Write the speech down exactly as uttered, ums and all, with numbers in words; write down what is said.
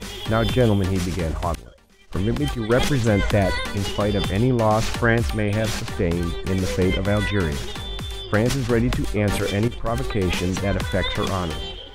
Now, gentlemen, he began haughtily, permit me to represent that, in spite of any loss France may have sustained in the fate of Algeria, France is ready to answer any provocation that affects her honor.